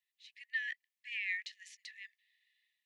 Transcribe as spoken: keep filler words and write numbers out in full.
She could not bear to listen to him.